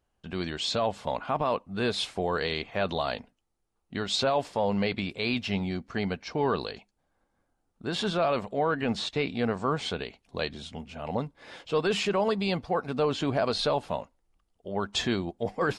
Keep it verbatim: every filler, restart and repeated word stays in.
to do with your cell phone. How about this for a headline? Your cell phone may be aging you prematurely. This is out of Oregon State University, ladies and gentlemen. So this should only be important to those who have a cell phone, or two, or